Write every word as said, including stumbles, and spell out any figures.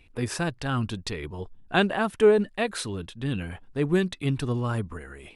They sat down to table, and after an excellent dinner, they went into the library.